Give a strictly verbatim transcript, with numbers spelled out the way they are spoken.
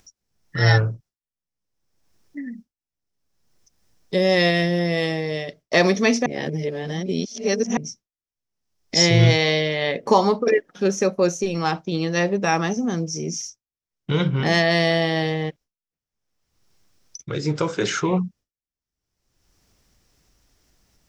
É, É, é muito mais variada, jornalística do que sim. é, como, por exemplo, se eu fosse em Lapinho, deve dar mais ou menos isso. Uhum. É, Mas então fechou.